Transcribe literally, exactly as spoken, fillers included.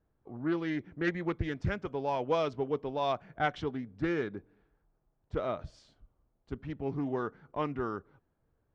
really maybe what the intent of the law was, but what the law actually did to us, to people who were under